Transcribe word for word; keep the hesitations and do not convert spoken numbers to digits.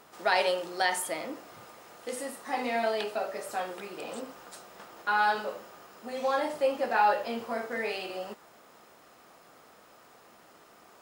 writing lesson. This is primarily focused on reading. Um, we want to think about incorporating